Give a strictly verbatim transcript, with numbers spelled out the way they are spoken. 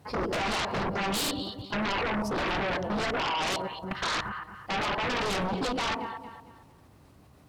คือเราทำตรงนี้นะคะลงสู่ระบบเรียบร้อยนะคะแล้วเราก็มาเรียนวิธีการ